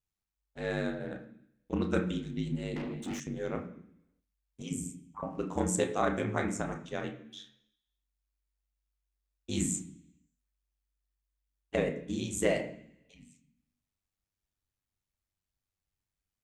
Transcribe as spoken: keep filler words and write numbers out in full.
Ee, Bunu da bildiğini düşünüyorum. İz adlı konsept albüm hangi sanatçıya aittir? İz. Evet, İz.